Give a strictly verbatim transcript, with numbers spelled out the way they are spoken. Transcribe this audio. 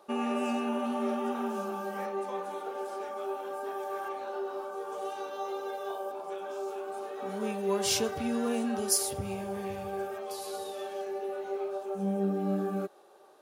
We worship you in the Spirit.